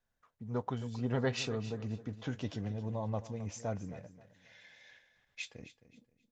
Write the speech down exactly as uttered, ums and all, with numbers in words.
bin dokuz yüz yirmi beş yılında gidip bir Türk hekimine bunu anlatmayı isterdim yani. İşte